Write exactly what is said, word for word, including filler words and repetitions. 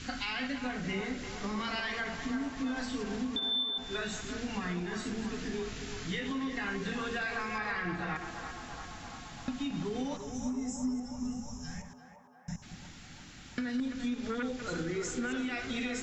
add कर दे तो हमारा आएगा two plus root plus two minus root three, ये दोनों कैंसिल हो जाएगा, हमारा आंसर कि दो नहीं कि वो रेशनल या इरेशनल